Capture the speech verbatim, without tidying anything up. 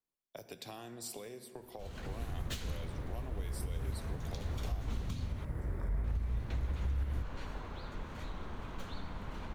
At the time, slaves were called ghulam, whereas runaway slaves were called ghulam.